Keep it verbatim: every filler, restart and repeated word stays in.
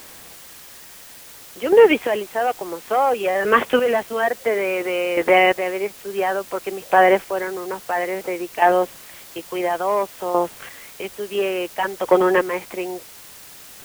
Yo me visualizaba como soy, además tuve la suerte de, de, de, de haber estudiado porque mis padres fueron unos padres dedicados y cuidadosos. Estudié canto con una maestra